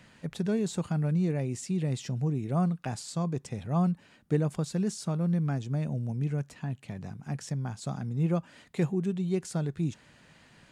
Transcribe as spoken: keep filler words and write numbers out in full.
ابتدای سخنرانی رئیسی، رئیس جمهور ایران قصاب تهران، بلافاصله سالن مجمع عمومی را ترک کردم. عکس مهسا امینی را که حدود یک سال پیش